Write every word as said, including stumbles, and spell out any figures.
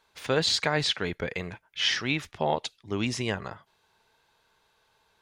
First skyscraper in Shreveport, Louisiana.